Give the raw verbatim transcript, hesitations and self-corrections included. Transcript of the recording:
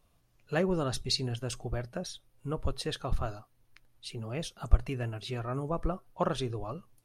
L'aigua de les piscines descobertes no pot ser escalfada, si no és a partir d'energia renovable o residual.